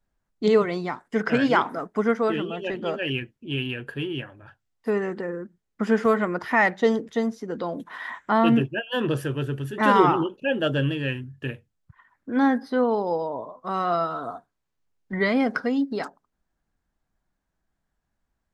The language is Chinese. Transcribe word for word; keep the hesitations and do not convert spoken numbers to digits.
也有人养，就是可以养的，不是说什么这个。应该也也也可以养吧。对对对，不是说什么太珍珍惜的动物。嗯，对对，那那不是不是不是，就是我们能看到的那个，对。那就呃，人也可以养。